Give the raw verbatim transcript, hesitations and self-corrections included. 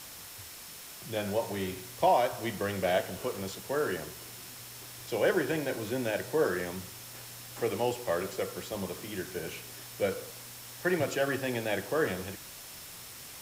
then what we caught, we'd bring back and put in this aquarium. So everything that was in that aquarium, for the most part, except for some of the feeder fish, but pretty much everything in that aquarium had